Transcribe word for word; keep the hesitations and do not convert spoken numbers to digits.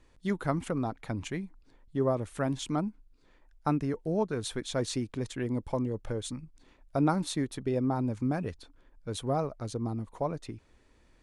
You come from that country, you are a Frenchman, and the orders which I see glittering upon your person announce you to be a man of merit, as well as a man of quality.